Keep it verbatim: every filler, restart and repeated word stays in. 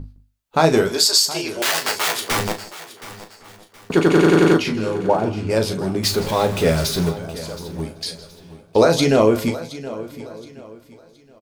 Hi there, this is Steve. Did you know why he hasn't released a podcast in the past several weeks? Well, as you know, if you